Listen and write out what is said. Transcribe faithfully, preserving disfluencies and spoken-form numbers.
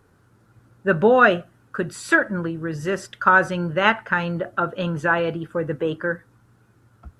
The boy could certainly resist causing that kind of anxiety for the baker.